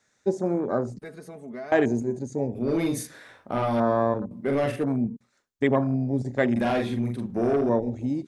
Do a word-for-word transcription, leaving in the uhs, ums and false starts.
São, as letras são vulgares, as letras são ruins, ah, eu não acho que é um, tem uma musicalidade muito boa, um ritmo